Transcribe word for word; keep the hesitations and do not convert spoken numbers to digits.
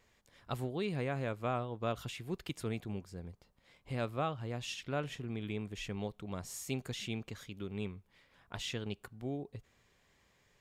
עבורי היה העבר בעל חשיבות קיצונית ומוגזמת. העבר היה שלל של מילים ושמות ומעשים קשים כחידונים, אשר נקבו את...